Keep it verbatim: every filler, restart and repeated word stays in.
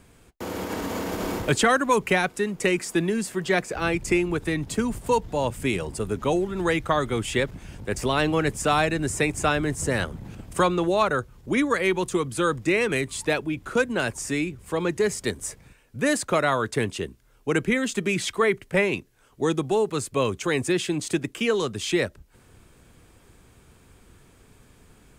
A charter boat captain takes the News four Jax I-team within two football fields of the Golden Ray cargo ship that's lying on its side in the Saint Simon Sound. From the water, we were able to observe damage that we could not see from a distance. This caught our attention. What appears to be scraped paint, where the bulbous boat transitions to the keel of the ship.